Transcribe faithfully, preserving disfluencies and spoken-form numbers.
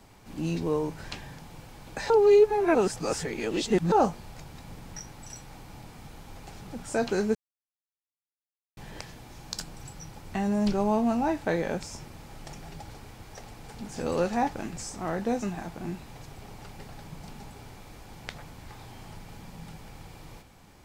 You will... We will slaughter you, we should well. Except that and then go on with life, I guess. Until it happens, or it doesn't happen.